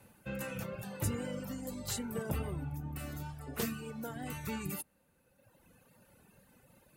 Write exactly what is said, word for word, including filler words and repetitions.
Didn't you know we might be